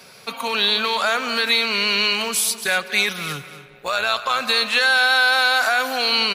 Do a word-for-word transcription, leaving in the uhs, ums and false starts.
كل أمر مستقر ولقد جاءهم